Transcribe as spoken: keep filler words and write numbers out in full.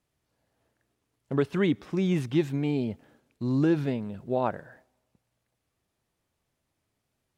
Number three, please give me living water.